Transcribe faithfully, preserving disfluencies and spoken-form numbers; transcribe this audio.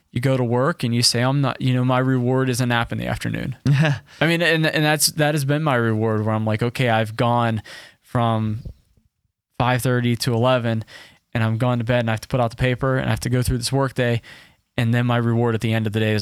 you go to work and you say, I'm not, you know, my reward is a nap in the afternoon. I mean, and and that's, that has been my reward where I'm like, okay, I've gone from five thirty to eleven and I'm going to bed and I have to put out the paper and I have to go through this work day. And then my reward at the end of the day is